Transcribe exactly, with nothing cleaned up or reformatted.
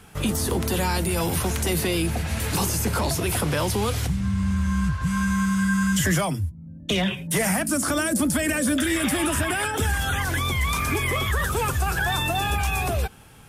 Iets op de radio of op tv. Wat is de kans dat ik gebeld word? Suzanne. Ja? Je hebt het geluid van tweeduizend drieëntwintig gedaan!